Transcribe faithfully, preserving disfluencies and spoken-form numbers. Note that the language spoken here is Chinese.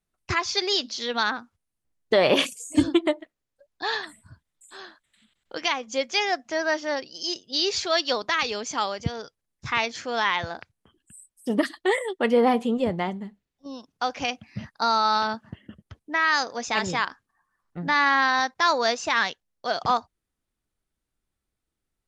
它是荔枝吗？对，我感觉这个真的是一一说有大有小，我就猜出来了。是的，我觉得还挺简单的。嗯，OK，呃，那我想想，嗯、那到我想，我哦，